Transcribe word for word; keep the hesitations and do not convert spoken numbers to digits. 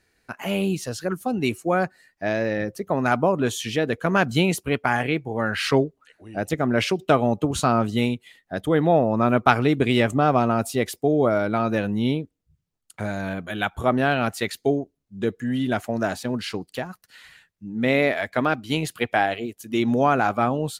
Hey, ça serait le fun des fois euh, qu'on aborde le sujet de comment bien se préparer pour un show. Oui. Euh, comme le show de Toronto s'en vient. Euh, toi et moi, on en a parlé brièvement avant l'Anti-Expo euh, l'an dernier. Euh, ben, la première Anti-Expo depuis la fondation du show de cartes. Mais euh, comment bien se préparer? Des mois à l'avance,